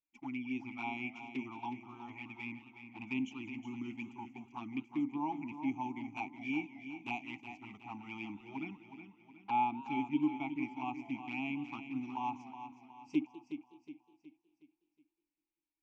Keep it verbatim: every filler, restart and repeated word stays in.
twenty years of age, he's still got a long career ahead of him, and eventually he will move into a full-time midfield role, and if you hold him that year, that effort's going to become really important. Um, so if you look back at his last few games, like in the last six, six, six,